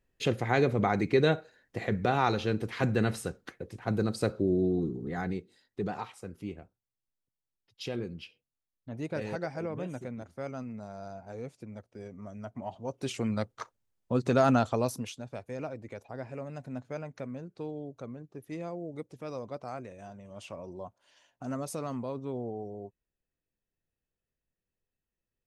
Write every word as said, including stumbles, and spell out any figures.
تفشل في حاجه فبعد كده تحبها علشان تتحدى نفسك، تتحدى نفسك ويعني تبقى احسن فيها، تتشالنج. يعني دي كانت آه، حاجة حلوة بس منك انك فعلا آه، عرفت انك ت... ما- انك ما احبطتش، وانك قلت لا انا خلاص مش نافع فيها. لا دي كانت حاجة حلوة منك انك فعلا كملت وكملت فيها وجبت فيها درجات عالية، يعني ما شاء الله. انا مثلا برضو